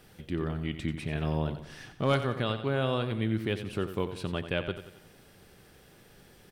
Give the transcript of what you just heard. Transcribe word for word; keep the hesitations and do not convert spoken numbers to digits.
do our own YouTube channel. And my wife and I were kind of like, well, maybe if we had some sort of focus, something like that. But